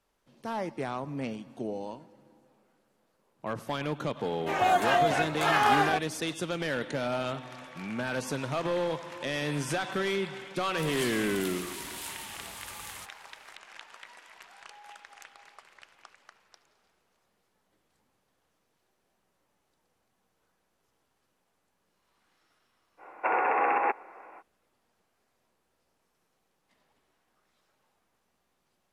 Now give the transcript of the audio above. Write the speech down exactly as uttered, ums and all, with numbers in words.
代表美国。Our final couple, representing the United States of America, Madison Hubble and Zachary Donahue.